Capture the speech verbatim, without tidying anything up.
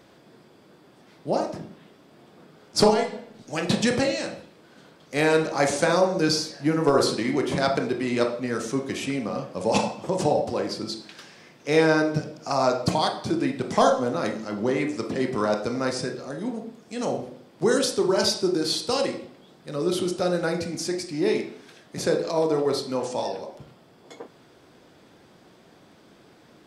What? So I went to Japan. And I found this university, which happened to be up near Fukushima, of all, of all places, and uh, talked to the department. I, I waved the paper at them, and I said, are you, you know, where's the rest of this study? You know, this was done in nineteen sixty-eight. He said, oh, there was no follow-up.